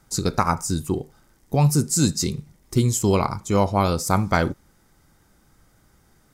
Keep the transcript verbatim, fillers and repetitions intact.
这个大制作，光是置景听说啦就要花了三百五十